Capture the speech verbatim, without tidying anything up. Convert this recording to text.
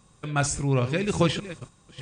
مسرورا خیلی خوش